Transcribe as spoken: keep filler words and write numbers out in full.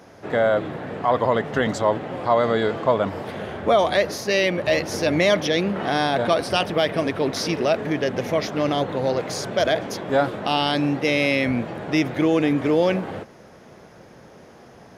Uh, alcoholic drinks, or however you call them? Well, it's um, it's emerging. Uh, yeah. It started by a company called Seedlip, who did the first non-alcoholic spirit. Yeah. And um, they've grown and grown.